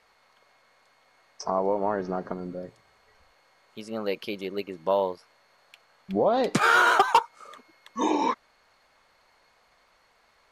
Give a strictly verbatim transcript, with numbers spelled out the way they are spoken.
Ah, uh, well, Mario's not coming back. He's gonna let K J lick his balls. What?